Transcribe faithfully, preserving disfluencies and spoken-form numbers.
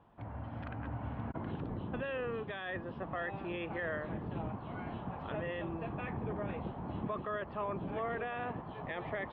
Hello guys, it's F R T A here. I'm in Boca Raton, Florida. Amtrak